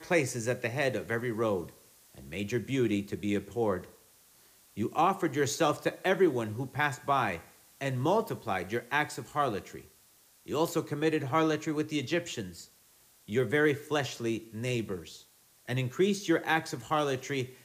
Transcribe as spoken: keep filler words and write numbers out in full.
places at the head of every road, and made your beauty to be abhorred. You offered yourself to everyone who passed by, and multiplied your acts of harlotry. You also committed harlotry with the Egyptians, your very fleshly neighbors, and increased your acts of harlotry